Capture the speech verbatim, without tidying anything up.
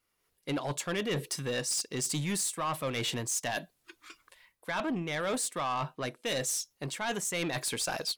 An alternative to this is to use straw phonation instead. Grab a narrow straw like this and try the same exercise.